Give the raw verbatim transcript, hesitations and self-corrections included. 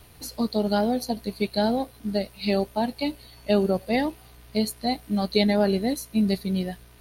Es otorgado el certificado de Geoparque Europeo, este no tiene validez indefinida.